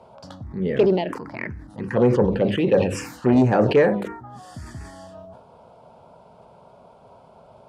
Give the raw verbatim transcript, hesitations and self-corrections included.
yeah. getting medical care. And coming from a country that has free healthcare,